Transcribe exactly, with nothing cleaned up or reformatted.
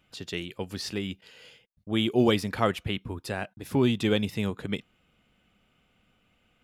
strategy. Obviously, we always encourage people to, before you do anything or commit